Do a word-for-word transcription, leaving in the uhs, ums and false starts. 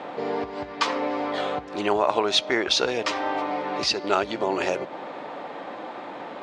You know what Holy Spirit said? He said, no, you've only had